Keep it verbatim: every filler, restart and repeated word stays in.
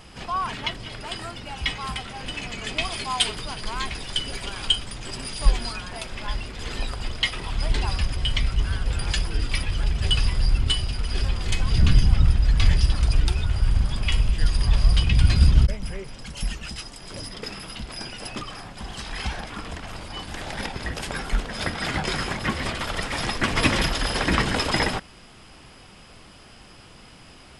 thought they, they looked at it a while ago, you know, the waterfall was something, right? You show them one second, right? I think that was.